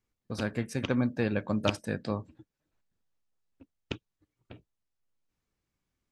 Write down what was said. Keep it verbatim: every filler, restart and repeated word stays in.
O sea, ¿qué exactamente le contaste de todo?